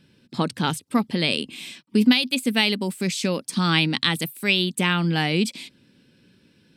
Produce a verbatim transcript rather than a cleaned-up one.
podcast properly. We've made this available for a short time as a free download.